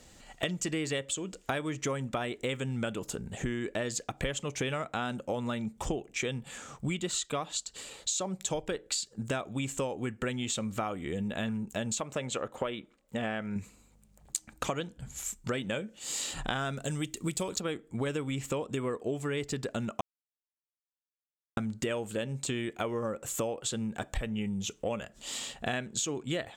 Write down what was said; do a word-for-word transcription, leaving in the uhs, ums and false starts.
In today's episode, I was joined by Evan Middleton, who is a personal trainer and online coach, and we discussed some topics that we thought would bring you some value, and, and, and some things that are quite um, current right now. Um, and we we talked about whether we thought they were overrated and um, delved into our thoughts and opinions on it. Um, so yeah,